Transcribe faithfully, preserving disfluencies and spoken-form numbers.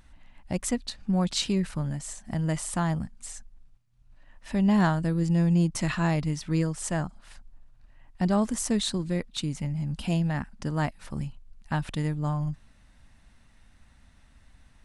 except more cheerfulness and less silence. For now there was no need to hide his real self, and all the social virtues in him came out delightfully after their long